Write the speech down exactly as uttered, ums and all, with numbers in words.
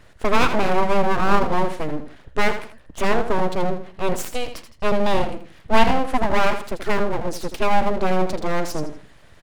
For that matter, they were all orphaned. Buck, Joe Thornton, and Skeet and Meg, waiting for the wife to come that was to carry them down to Dawson.